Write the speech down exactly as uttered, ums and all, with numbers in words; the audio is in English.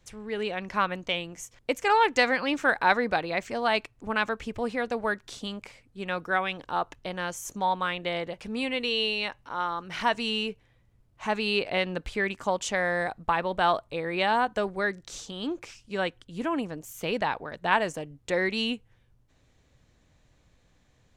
It's really uncommon things. It's going to look differently for everybody. I feel like whenever people hear the word kink, you know, growing up in a small-minded community, um, heavy, heavy in the purity culture, Bible Belt area, the word kink, you like, you don't even say that word. That is a dirty